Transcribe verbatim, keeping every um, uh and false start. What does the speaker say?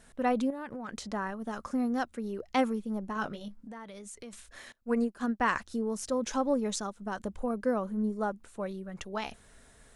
But I do not want to die without clearing up for you everything about me. That is, if, when you come back, you will still trouble yourself about the poor girl whom you loved before you went away."